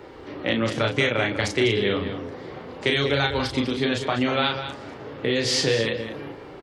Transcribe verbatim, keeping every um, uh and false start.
en nuestra tierra, en Castilla y León. Creo que la Constitución española es eh,